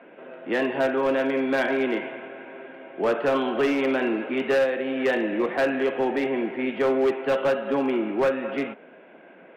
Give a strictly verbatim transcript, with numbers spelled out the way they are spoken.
ينهلون من معينه وتنظيما إداريا يحلق بهم في جو التقدم والجد